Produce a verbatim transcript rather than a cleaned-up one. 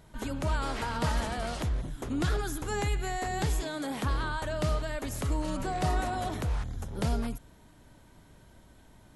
You're wild. Mama's baby's in the heart of every schoolgirl. Let me